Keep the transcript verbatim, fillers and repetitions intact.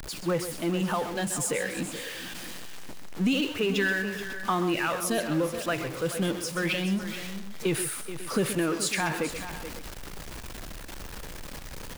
with any help necessary. The eight-pager on the outset looked like a Cliff Notes version. If Cliff Notes traffic